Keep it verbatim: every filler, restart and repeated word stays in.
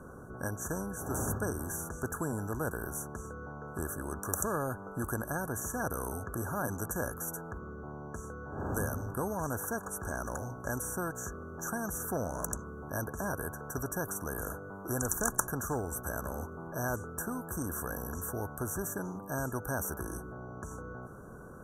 and change the space between the letters. If you would prefer, you can add a shadow behind the text. Then go on Effects panel and search Transform and add it to the text layer. In Effect Controls panel, add two keyframes for position and opacity.